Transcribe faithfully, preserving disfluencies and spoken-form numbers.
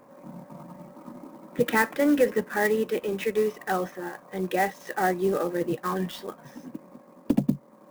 The captain gives a party to introduce Elsa, and guests argue over the Anschluss.